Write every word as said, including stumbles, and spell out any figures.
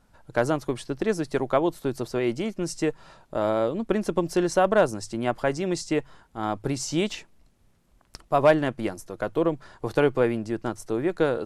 Казанское общество трезвости руководствуется в своей деятельности э, ну, принципом целесообразности, необходимости э, пресечь повальное пьянство, которым во второй половине девятнадцатого века